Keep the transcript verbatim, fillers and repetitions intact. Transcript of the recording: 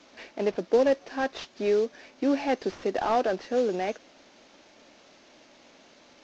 and if a bullet touched you, you had to sit out until the next